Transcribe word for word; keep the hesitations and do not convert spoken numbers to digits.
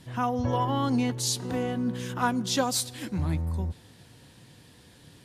How long it's been, I'm just Michael.